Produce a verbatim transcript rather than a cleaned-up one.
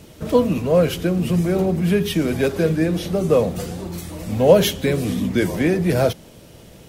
Todos nós temos o mesmo objetivo, é de atender o cidadão. Nós temos o dever de racionalizar